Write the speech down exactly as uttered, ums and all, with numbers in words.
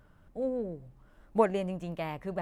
อู้บทเรียนจริงๆแกคือ